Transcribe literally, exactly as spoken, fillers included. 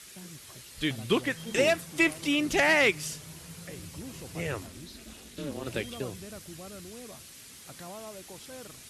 Dude, look at... They have fifteen tags! Damn. I wanted that kill.